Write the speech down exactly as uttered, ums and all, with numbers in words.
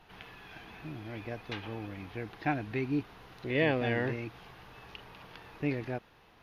I already got those O-rings. They're kind of biggy. Yeah, they're. Big. I think I got.